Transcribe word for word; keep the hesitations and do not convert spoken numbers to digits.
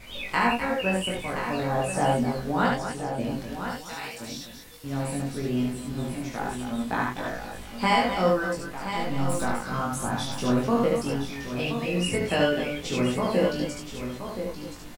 Effortless support for all of a sudden you want something, meals and ingredients you can trust no factor. Head over to factormeals.com slash joyful50 and use the code joyful fifty